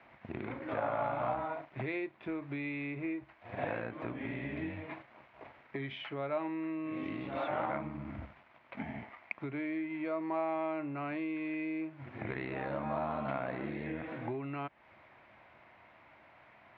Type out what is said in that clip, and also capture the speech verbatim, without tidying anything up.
hate to be, hate to be, Ishwaram, Ishwaram, Kriyamanai, Kriyamanai, Guna.